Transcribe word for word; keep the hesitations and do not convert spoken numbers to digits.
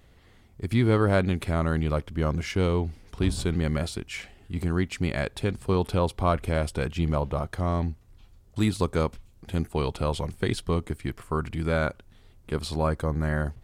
If you've ever had an encounter and you'd like to be on the show, please send me a message. You can reach me at tinfoil tales podcast at gmail dot com. Please look up Tinfoil Tales on Facebook if you'd prefer to do that. Give us a like on there.